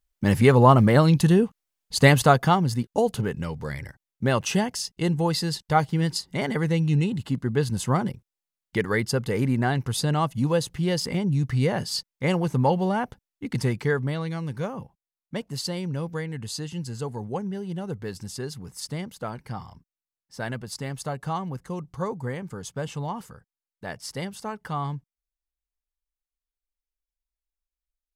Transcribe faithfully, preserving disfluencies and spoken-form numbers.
And if you have a lot of mailing to do, Stamps dot com is the ultimate no-brainer. Mail checks, invoices, documents, and everything you need to keep your business running. Get rates up to eighty-nine percent off U S P S and U P S. And with the mobile app, you can take care of mailing on the go. Make the same no-brainer decisions as over one million other businesses with Stamps dot com. Sign up at Stamps dot com with code PROGRAM for a special offer. That's Stamps dot com.